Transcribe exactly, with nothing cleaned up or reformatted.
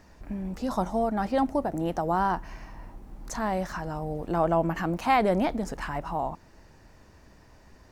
พี่ขอโทษเนาะที่ต้องพูดแบบนี้แต่ว่าใช่ค่ะเราเราเรามาทำแค่เดือนนี้เดือนสุดท้ายพอ